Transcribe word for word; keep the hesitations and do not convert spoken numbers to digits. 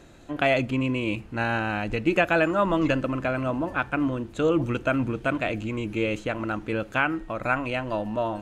kayak gini nih. Nah, jadi kalian ngomong dan teman kalian ngomong akan muncul bulutan-bulutan kayak gini guys, yang menampilkan orang yang ngomong.